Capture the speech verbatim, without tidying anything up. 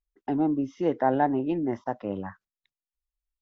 hemen bizi eta lan egin nezakeela.